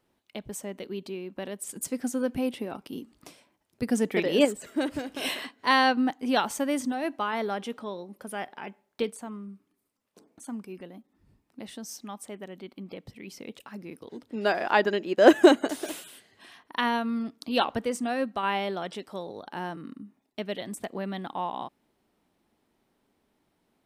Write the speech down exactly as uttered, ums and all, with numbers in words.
episode that we do, but it's it's because of the patriarchy. Because it really it is. is. um, yeah, so there's no biological, because I, I did some some Googling. Let's just not say that I did in-depth research. I Googled. No, I didn't either. um, yeah, but there's no biological um, evidence that women are